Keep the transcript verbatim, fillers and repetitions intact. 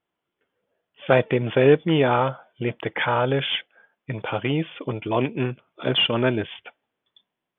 Seit demselben Jahr lebte Kalisch in Paris und London als Journalist.